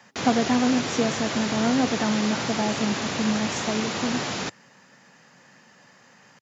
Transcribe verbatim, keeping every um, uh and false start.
تا بتواند سیاستمداران را به دامن نخست وضعیت حکومت سیر کند.